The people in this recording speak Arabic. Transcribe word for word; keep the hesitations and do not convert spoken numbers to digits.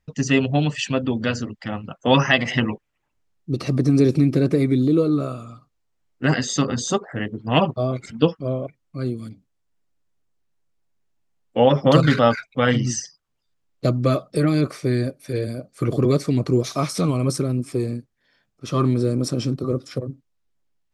زي ما هو مفيش مد والجزر والكلام ده، فهو حاجة حلوة. بتحب تنزل اتنين تلاتة ايه بالليل ولا؟ لا الص- الصبح بالنهار اه. في الظهر. اه. ايوه ايوه. فهو الحوار طب. بيبقى مم. كويس. طب ايه رأيك في في في الخروجات في مطروح احسن ولا مثلا في في شرم، زي مثلا عشان انت جربت شرم؟